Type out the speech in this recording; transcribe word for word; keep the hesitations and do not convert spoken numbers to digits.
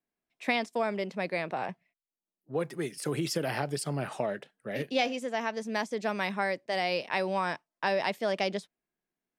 transformed into my grandpa. What? Wait, so he said, I have this on my heart, right? Yeah, he says, I have this message on my heart that I, I want, I, I feel like I just